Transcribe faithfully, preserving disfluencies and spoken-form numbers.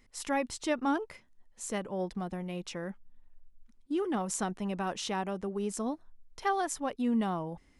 "Striped Chipmunk," said Old Mother Nature, "you know something about Shadow the Weasel. Tell us what you know."